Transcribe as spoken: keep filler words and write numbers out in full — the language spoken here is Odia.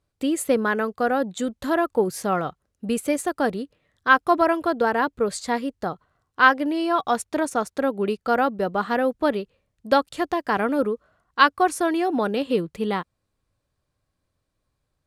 ତି ସେମାନଙ୍କର ଯୁଦ୍ଧର କୌଶଳ, ବିଶେଷ କରି ଆକବରଙ୍କ ଦ୍ୱାରା ପ୍ରୋତ୍ସାହିତ ଆଗ୍ନେୟ ଅସ୍ତ୍ରଶସ୍ତ୍ରଗୁଡ଼ିକର ବ୍ୟବହାର ଉପରେ ଦକ୍ଷତା କାରଣରୁ ଆକର୍ଷଣୀୟ ମନେ ହେଉଥିଲା ।